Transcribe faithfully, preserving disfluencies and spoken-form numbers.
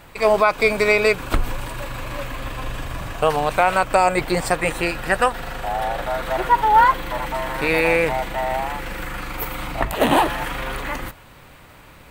Kamu baking dililid. So, mga tanah ta ni kinsa ni si kinsa to? Kinsa to? Si